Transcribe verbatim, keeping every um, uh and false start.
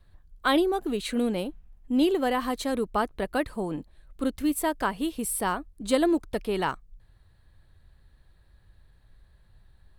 आणि मग विष्णूने नील वराहाच्या रूपात प्रकट होऊन पृथ्वीचा काही हिस्सा जलमुक्त केला.